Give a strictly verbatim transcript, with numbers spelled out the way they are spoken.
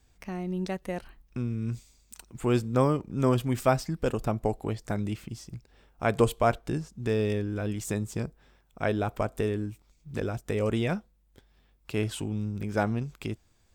acá en Inglaterra? Mm, pues no, no es muy fácil, pero tampoco es tan difícil. Hay dos partes de la licencia. Hay la parte del, de la teoría, que es un examen que